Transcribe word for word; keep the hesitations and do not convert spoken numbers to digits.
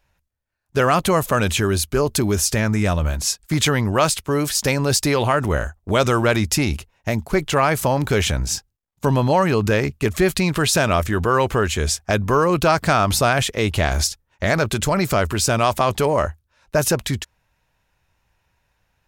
Their outdoor furniture is built to withstand the elements, featuring rust-proof stainless steel hardware, weather-ready teak, and quick-dry foam cushions. For Memorial Day, get fifteen percent off your Burrow purchase at burrow.com slash ACAST and up to twenty-five percent off outdoor. That's up to